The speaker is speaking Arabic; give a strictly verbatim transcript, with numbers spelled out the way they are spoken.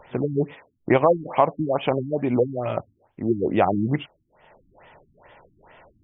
يغير حرفي عشان النادي اللي انا يعني مش